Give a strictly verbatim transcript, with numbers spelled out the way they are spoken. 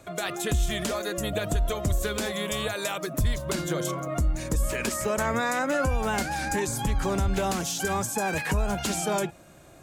بچه شیر یادت میدن چطور بوسه بگیری یا لب تیغ به جاش. استرس دارم همه با من حس میکنم داشتم سر کارم که ساگ